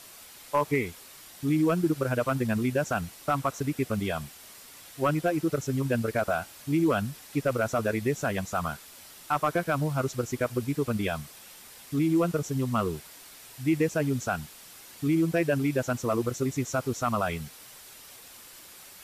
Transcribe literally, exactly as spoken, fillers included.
Oke. Li Yuan duduk berhadapan dengan Li Dasan, tampak sedikit pendiam. Wanita itu tersenyum dan berkata, Li Yuan, kita berasal dari desa yang sama. Apakah kamu harus bersikap begitu pendiam? Li Yuan tersenyum malu. Di desa Yunsan, Li Yuntai dan Li Dasan selalu berselisih satu sama lain.